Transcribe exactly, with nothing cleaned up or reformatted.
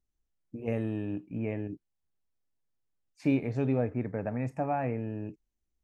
Y el, y el, sí, eso te iba a decir, pero también estaba el,